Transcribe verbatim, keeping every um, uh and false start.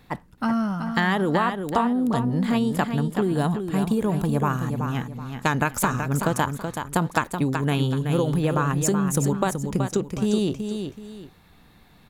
อ่าหรือว่าต้องเหมือนให้กับน้ำเกลือให้ที่โรงพยาบาลเนี่ยการรักษามันก็จะจำกัดอยู่ในโรงพยาบาลซึ่งสมมุติว่าถึงจุดที่